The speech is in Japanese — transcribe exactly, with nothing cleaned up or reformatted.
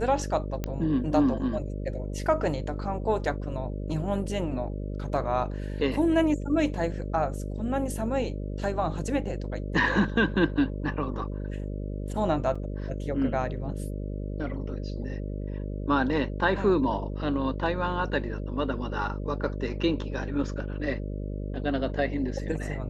珍しかったと思うんだと思うんですけど、うんうんうん、近くにいた観光客の日本人の方が、ええ、こんなに寒い台風あこんなに寒い台湾初めてとか言っててなるほど、そうなんだった記憶があります、うん、なるほどですね。まあね、台風も、はい、あの台湾あたりだとまだまだ若くて元気がありますからね、なかなか大変ですよね。ですよ